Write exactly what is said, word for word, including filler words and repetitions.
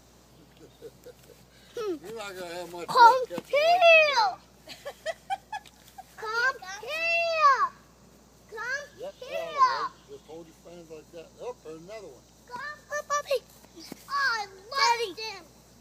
You're not gonna have much Come luck here! Come here! Come yep, here! Right. Just hold your friends like that. Oh, there's another one. Come, oh, puppy! Oh, I love them!